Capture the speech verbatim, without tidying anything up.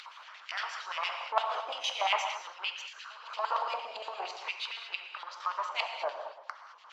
Elsewhere, while the fish gas is mixed, following new restrictions imposed on the sector.